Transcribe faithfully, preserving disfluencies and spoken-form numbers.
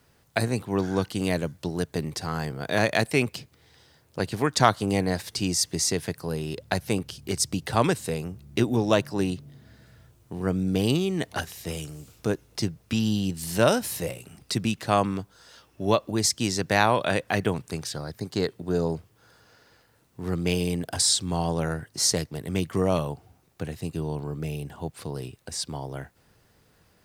I think we're looking at a blip in time. I, I think, like, if we're talking N F Ts specifically, I think it's become a thing. It will likely remain a thing, but to be the thing, to become what whiskey's about, I, I don't think so. I think it will remain a smaller segment. It may grow, but I think it will remain, hopefully, a smaller